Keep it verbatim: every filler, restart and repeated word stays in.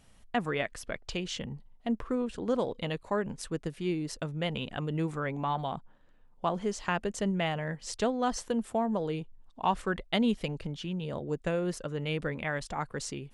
every expectation, and proved little in accordance with the views of many a maneuvering mamma, while his habits and manner, still less than formerly, offered anything congenial with those of the neighboring aristocracy.